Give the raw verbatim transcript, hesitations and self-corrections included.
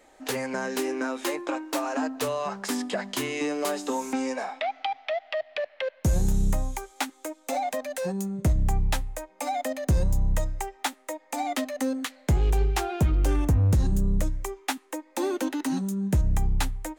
Adrenalina vem pra Paradox, que aqui nós domina.